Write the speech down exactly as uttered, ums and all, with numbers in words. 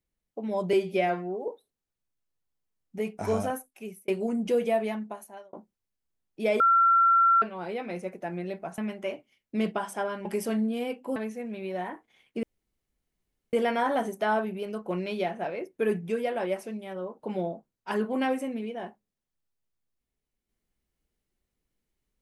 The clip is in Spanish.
como déjà vu de Ajá. cosas que según yo ya habían pasado. Y a ella, bueno, a ella me decía que también le pasaba, me pasaban, que soñé cosas a veces en mi vida y de, de la nada las estaba viviendo con ella, ¿sabes? Pero yo ya lo había soñado como alguna vez en mi vida.